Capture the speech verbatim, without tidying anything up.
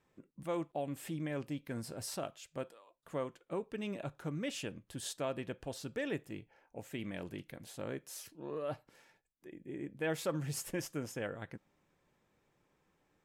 vote on female deacons as such, but, quote, opening a commission to study the possibility of female deacons. So it's uh, there's some resistance there. I can.